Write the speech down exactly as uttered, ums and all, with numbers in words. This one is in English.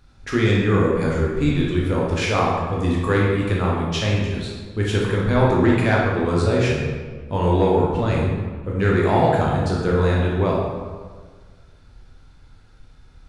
Industry in Europe has repeatedly felt the shock of these great economic changes, which have compelled the recapitalization, on a lower plane, of nearly all kinds of their landed wealth.